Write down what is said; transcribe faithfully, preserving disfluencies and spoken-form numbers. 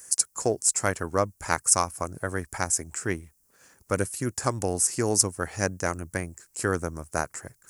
colts try to rub packs off on every passing tree, but a few tumbles heels over head down a bank cure them of that trick.